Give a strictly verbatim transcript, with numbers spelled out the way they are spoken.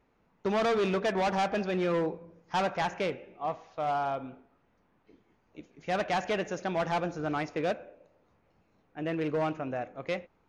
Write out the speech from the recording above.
Tomorrow we'll look at what happens when you have a cascade of, um, if, if you have a cascaded system, what happens to the noise figure, and then we'll go on from there, okay.